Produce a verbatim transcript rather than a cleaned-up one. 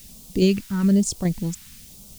Big, ominous sprinkles.